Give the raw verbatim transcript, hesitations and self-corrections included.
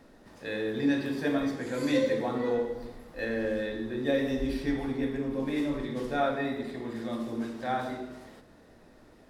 Eh, Lina Gessemani specialmente, quando eh, degli ai dei discepoli che è venuto meno, vi ricordate? I discepoli si sono addormentati,